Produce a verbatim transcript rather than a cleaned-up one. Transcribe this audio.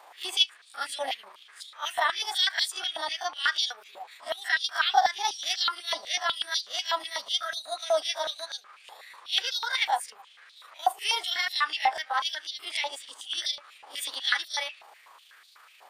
किसी छोड़ेगी। और फैमिली के साथ फेस्टिवल मनाने का बात ही अलग होती है। जब वो फैमिली काम बताती है ना, ये काम नहीं हुआ, ये काम नहीं हुआ, ये काम नहीं हुआ, ये करो, वो करो, ये करो, वो करो, ये भी तो होता है फेस्टिवल। और फिर जो है फैमिली बैठकर बातें करती है, फिर चाहे किसी की चीज़ करे, किसी की तारीफ करे,